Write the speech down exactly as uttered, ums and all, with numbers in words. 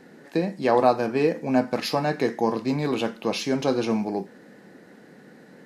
Hi haurà d'haver una persona que coordini les actuacions a desenvolupar.